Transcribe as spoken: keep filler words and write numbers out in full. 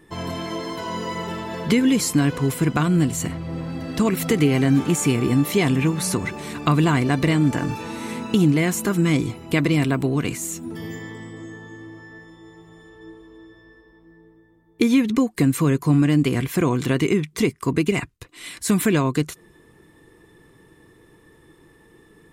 Du lyssnar på Förbannelse, tolfte delen i serien Fjällrosor av Laila Bränden, inläst av mig, Gabriella Boris. I ljudboken förekommer en del föråldrade uttryck och begrepp som förlaget